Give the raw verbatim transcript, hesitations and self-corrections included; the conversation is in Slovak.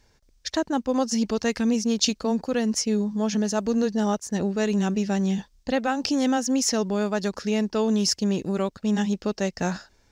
Štátna pomoc s hypotékami zničí konkurenciu, môžeme zabudnúť na lacné úvery na bývanie. Pre banky nemá zmysel bojovať o klientov nízkymi úrokmi na hypotékach.